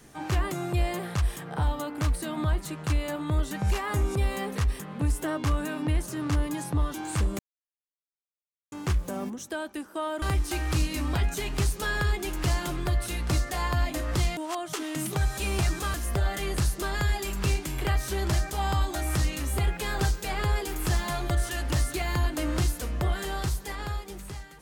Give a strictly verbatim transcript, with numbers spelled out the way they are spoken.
А вокруг все мальчики, а мужика нет. Быть с тобою вместе мы не сможем все, потому что ты хороший. Мальчики, мальчики с маником ночью кидают мне уши. Сладкие Макс Stories и смайлики, крашены волосы, в зеркало пялятся. Лучше друзьями мы с тобой останемся.